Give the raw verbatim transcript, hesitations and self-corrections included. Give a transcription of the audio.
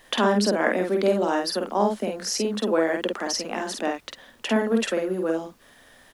times in our everyday lives when all things seem to wear a depressing aspect, turn which way we will.